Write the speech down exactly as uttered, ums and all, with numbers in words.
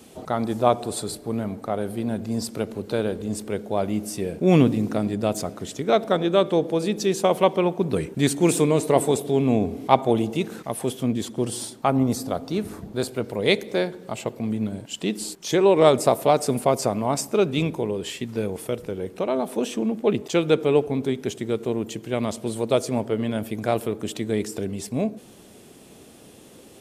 Candidatul, să spunem, care vine dinspre putere, dinspre coaliție, unul din candidați a câștigat, candidatul opoziției s-a aflat pe locul doi. Discursul nostru a fost unul apolitic, a fost un discurs administrativ despre proiecte, așa cum bine știți. Celorlalți aflați în fața noastră, dincolo și de oferte electorale, a fost și unul politic. Cel de pe locul întâi, câștigătorul Ciprian, a spus: votați-mă pe mine, fiindcă altfel câștigă extremismul.